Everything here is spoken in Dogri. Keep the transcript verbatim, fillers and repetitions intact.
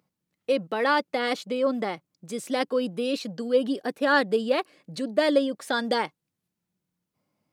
एह् बड़ा तैशदेह् होंदा ऐ जिसलै कोई देश दुए गी हथ्यार देइयै जुद्धै लेई उकसांदा ऐ।